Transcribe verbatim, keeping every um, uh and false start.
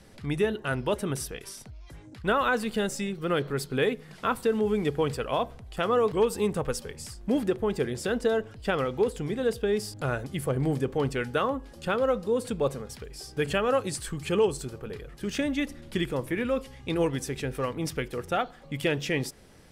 middle and bottom space. Now as you can see, when I press play, after moving the pointer up, camera goes in top space. Move the pointer in center, camera goes to middle space, and if I move the pointer down, camera goes to bottom space. The camera is too close to the player. To change it, click on Free Look. In Orbit section from Inspector tab, you can change